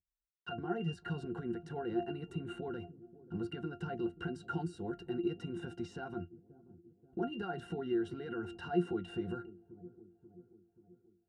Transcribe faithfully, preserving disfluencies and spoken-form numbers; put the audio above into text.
had married his cousin Queen Victoria in eighteen forty and was given the title of Prince Consort in eighteen fifty-seven, when he died four years later of typhoid fever.